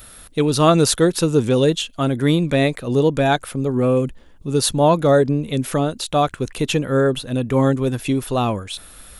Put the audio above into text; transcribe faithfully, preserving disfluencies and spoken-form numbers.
It was on the skirts of the village, on a green bank a little back from the road, with a small garden in front stocked with kitchen herbs and adorned with a few flowers.